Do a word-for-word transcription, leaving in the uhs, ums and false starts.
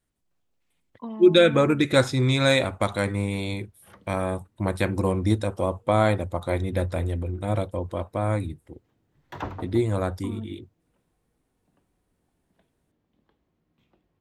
Udah baru Oh, dikasih nilai apakah ini uh, macam grounded atau apa, dan apakah ini datanya benar atau apa-apa gitu. Jadi ngelatih. oh,